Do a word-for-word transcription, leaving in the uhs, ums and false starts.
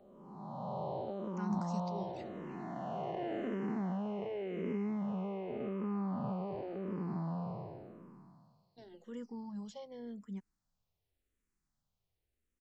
나는 그게 도움이 안 돼. 응, 그리고 요새는 그냥